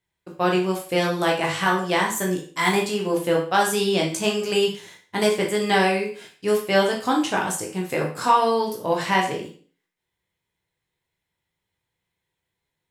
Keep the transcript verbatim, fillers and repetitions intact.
Your body will feel like a hell yes, and the energy will feel buzzy and tingly. And if it's a no, you'll feel the contrast. It can feel cold or heavy.